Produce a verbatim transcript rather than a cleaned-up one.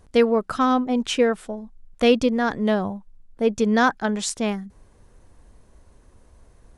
They were calm and cheerful. They did not know. They did not understand.